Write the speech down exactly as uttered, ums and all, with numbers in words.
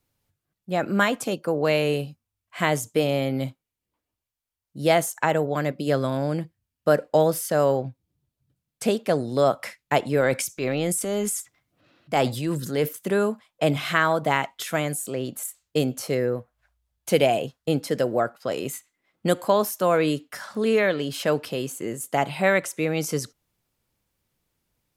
Yeah, my takeaway has been, yes, I don't want to be alone, but also take a look at your experiences that you've lived through and how that translates into today, into the workplace. Nicole's story clearly showcases that her experiences